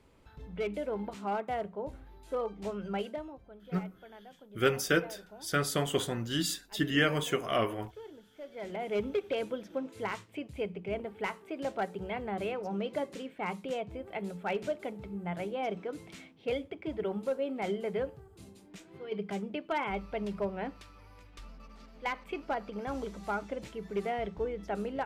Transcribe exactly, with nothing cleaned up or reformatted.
Bread ரொம்ப ஹார்டா இருக்கும். சோ மைதா மாவு கொஞ்சம் ஆட் பண்ணாதான் கொஞ்சம் vingt-sept cinq cent soixante-dix Tillières-sur-Avre. மிக்சர்ல ரெண்டு டேபிள் ஸ்பூன் ஃபிளாக்ஸ் சீட் சேர்த்துக்கிறேன். இந்த ஃபிளாக்ஸ் சீட்ல பாத்தீங்கன்னா நிறைய omega three fatty acids and fibre content நிறைய இருக்கு. ஹெல்த்துக்கு இது ரொம்பவே நல்லது. ஸோ இது கண்டிப்பா ஆட் பண்ணிக்கோங்க. ஃபிளாக்ஸ் சீட் பார்த்தீங்கன்னா உங்களுக்கு பார்க்குறதுக்கு இப்படி தான் இருக்கும். இது தமிழில்